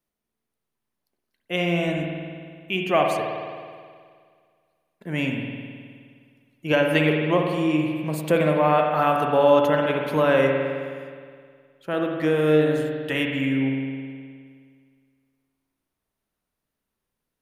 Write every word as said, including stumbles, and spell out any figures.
and he drops it. I mean, you got to think of rookie, must have taken a lot out of the ball, trying to make a play, try to look good, his debut.